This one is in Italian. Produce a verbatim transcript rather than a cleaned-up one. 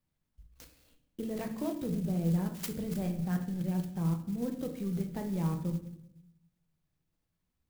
Il racconto di Beda si presenta in realtà molto più dettagliato.